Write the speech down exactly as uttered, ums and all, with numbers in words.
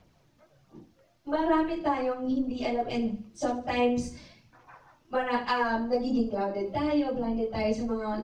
Marami tayong hindi alam, and sometimes mara, um, nagiging clouded tayo, blinded tayo sa mga